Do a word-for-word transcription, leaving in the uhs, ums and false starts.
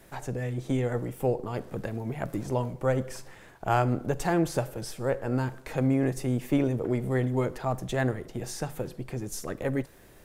Saturday here every fortnight, but then when we have these long breaks, um, the town suffers for it, and that community feeling that we've really worked hard to generate here suffers, because it's like every